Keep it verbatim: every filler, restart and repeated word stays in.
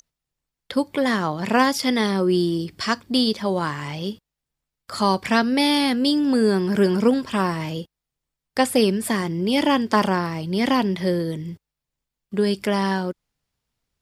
ทุกเหล่าราชนาวีภักดีถวายขอพระแม่มิ่งเมืองเรืองรุ่งพรายเกษมสันต์นิรันตรายนิรันดร์เทินด้วยเกล้า